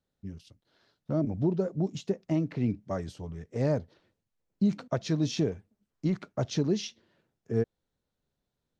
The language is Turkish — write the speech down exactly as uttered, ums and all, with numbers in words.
diyorsun. Tamam mı? Burada bu işte anchoring bias oluyor. Eğer ilk açılışı, ilk açılış